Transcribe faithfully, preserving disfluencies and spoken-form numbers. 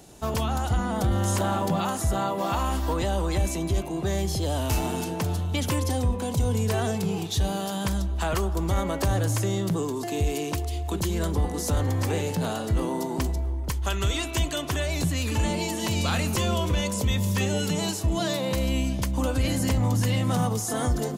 Sawa sawa oya oya singiye kubeshya ijwi ryawe ubwaryo riranyica hari ubwo mpamagara simvuge kugira ngo gusa numve hello. I know you think I'm crazy, crazy. But it still makes me feel this way. Urabizi mu buzima busanzwe